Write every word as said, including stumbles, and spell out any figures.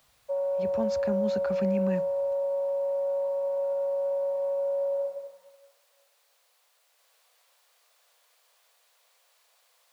японская музыка в аниме